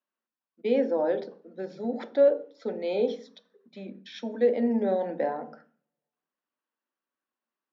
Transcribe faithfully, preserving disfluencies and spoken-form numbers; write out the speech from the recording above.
Besold besuchte zunächst die Schule in Nürnberg.